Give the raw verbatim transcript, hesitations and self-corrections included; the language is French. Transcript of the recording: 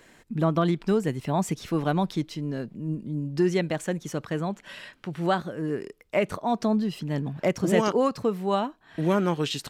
Dans, dans l'hypnose, la différence, c'est qu'il faut vraiment qu'il y ait une, une deuxième personne qui soit présente pour pouvoir euh, être entendu finalement, être ou cette un, autre voix. Ou un enregistrement